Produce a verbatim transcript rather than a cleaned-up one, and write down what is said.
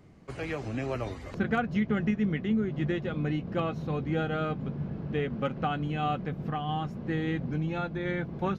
होता या होने वाला होता। सरकार जी ट्वेंटी की मीटिंग हुई जिदे च अमरीका, सऊदी अरब ते बरतानिया ते फ्रांस ते दुनिया के फर्स्ट